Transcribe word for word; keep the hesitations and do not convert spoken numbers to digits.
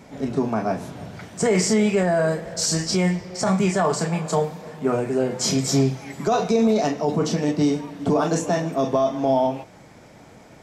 into my life. 这也是一个时间，上帝在我生命中有了一个奇迹。God gave me an opportunity to understand about more